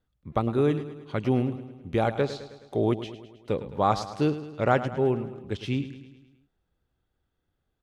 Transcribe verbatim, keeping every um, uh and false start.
بنگٲلۍ، ہجونگ، بیاٹس، کوچ تہٕ واسطہٕ راجبون گچھی